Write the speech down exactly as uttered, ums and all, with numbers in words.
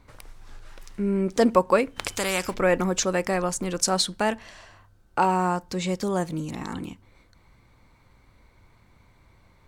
ten pokoj, který jako pro jednoho člověka je vlastně docela super, a to, že je to levný reálně.